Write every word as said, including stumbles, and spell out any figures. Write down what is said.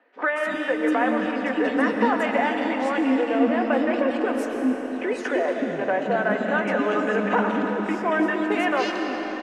friends and your Bible teachers, and that's how they'd actually want you to know them, but they got some street cred that I thought I'd tell you a little bit about before this panel.